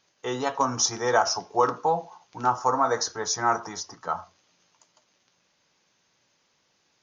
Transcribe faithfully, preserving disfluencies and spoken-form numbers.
Ella considera su cuerpo una forma de expresión artística.